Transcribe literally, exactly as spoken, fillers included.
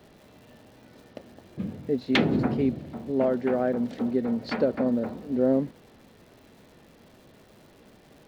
It's used to keep larger items from getting stuck on the drum.